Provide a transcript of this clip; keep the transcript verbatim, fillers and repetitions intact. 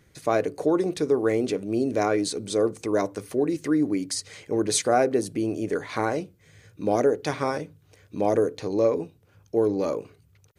classified according to the range of mean values observed throughout the forty-three weeks and were described as being either high, moderate to high, moderate to low, or low.